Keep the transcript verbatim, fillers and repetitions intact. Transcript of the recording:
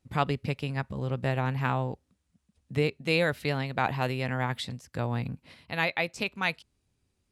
probably picking up a little bit on how they they are feeling about how the interaction's going. And I, I take my